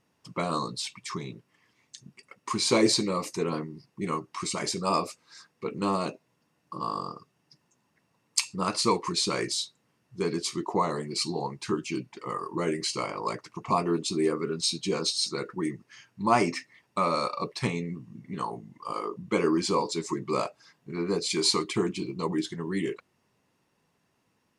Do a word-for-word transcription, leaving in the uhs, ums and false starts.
the balance between precise enough that I'm, you know, precise enough, but not uh, not so precise that it's requiring this long, turgid uh, writing style. Like the preponderance of the evidence suggests that we might uh, obtain, you know, uh, better results if we blah. That's just so turgid that nobody's going to read it.